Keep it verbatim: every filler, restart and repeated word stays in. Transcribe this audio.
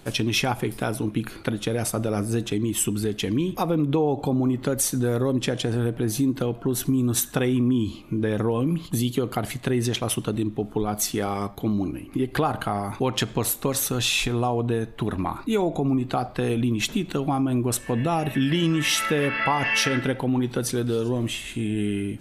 ce ne și afectează un pic trecerea asta de la zece mii sub zece mii. Avem două comunități de romi, ceea ce reprezintă plus minus trei mii de romi. Zic eu că ar fi treizeci la sută din populația comunei. E clar ca orice păstor să-și laude turma. E o comunitate liniștită, oameni gospodari, liniște, pace între comunitățile de romi și